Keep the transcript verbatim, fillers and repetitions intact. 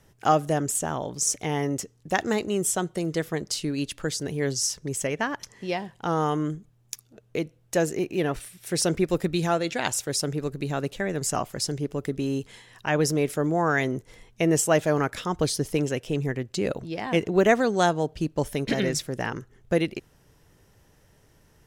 of themselves. And that might mean something different to each person that hears me say that. Yeah. Um, it does, it, you know, for some people it could be how they dress. For some people it could be how they carry themselves. For some people it could be, I was made for more. And in this life, I want to accomplish the things I came here to do. Yeah. It, whatever level people think that is for them. But it